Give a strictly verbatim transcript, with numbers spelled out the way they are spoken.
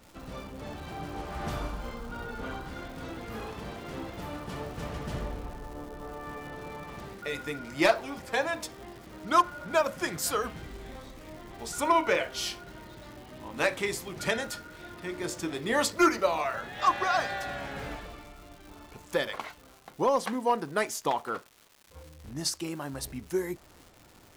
Anything yet, Lieutenant? Nope, not a thing, sir. Well, son of a bitch. Well, in that case, Lieutenant, take us to the nearest nudie bar. All right. Pathetic. Well, let's move on to Night Stalker. In this game, I must be very